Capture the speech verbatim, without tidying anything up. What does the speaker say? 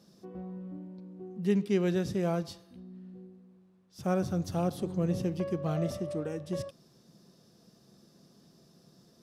जिनकी वजह से आज सारा संसार सुखमनी साहब जी की वाणी से जुड़ा है। जिस